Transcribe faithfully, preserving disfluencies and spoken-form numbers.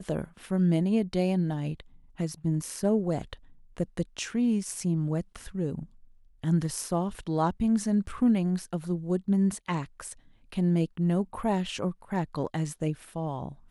weather for many a day and night has been so wet that the trees seem wet through, and the soft loppings and prunings of the woodman's axe can make no crash or crackle as they fall.